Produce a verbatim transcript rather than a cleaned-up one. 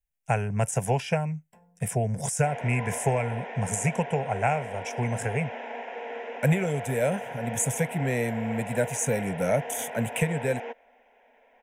על מצבו שם, איפה הוא מוחזק, מי בפועל מחזיק אותו, עליו ועל שבויים אחרים? אני לא יודע, אני בספק אם מדינת ישראל יודעת, אני כן יודע...